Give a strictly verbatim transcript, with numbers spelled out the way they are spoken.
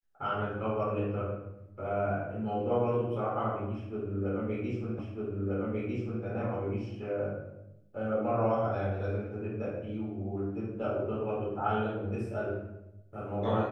اعمل كفر ليتر. فالموضوع برضو بصراحة ما بيجيش بال... ما بيجيش من مش بال... ما بيجيش وانت نايم، او ما بيجيش آه، مرة واحدة. يعني لازم انت تبدأ فيه وتبدأ وتغلط وتتعلم وتسأل. فالموضوع صح.